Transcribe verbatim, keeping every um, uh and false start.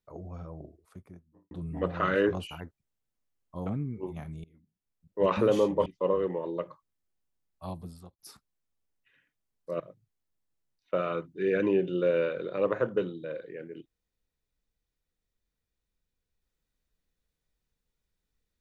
و وفكرة برضه إن ما هو خلاص اتحققتش. عاجز. هو كمان مم. يعني وأحلام بتمشّي أنبا بيه. الفراغ معلقة. آه بالضبط. ف... ف يعني ال... أنا بحب ال... يعني